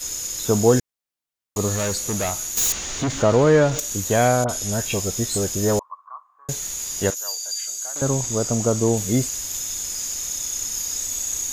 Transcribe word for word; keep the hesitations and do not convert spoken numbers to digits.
все больше погружаюсь туда. И второе, я начал записывать велоподкасты. Я взял экшн-камеру в этом году и